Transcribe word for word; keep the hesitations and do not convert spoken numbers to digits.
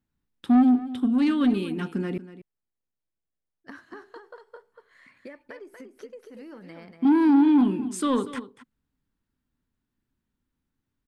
と飛ぶようになくなり、やっぱりすっきりするよね。うんうん、そう、た